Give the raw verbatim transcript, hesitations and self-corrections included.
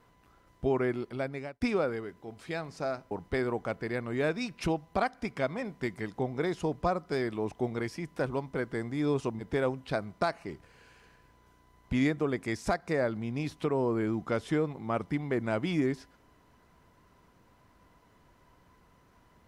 por el, la negativa de confianza por Pedro Cateriano, y ha dicho prácticamente que el Congreso o parte de los congresistas lo han pretendido someter a un chantaje, pidiéndole que saque al ministro de Educación, Martín Benavides,